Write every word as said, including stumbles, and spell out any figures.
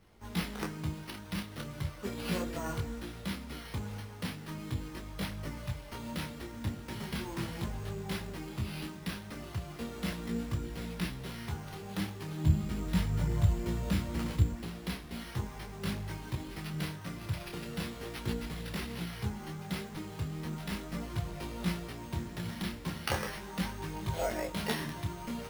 Put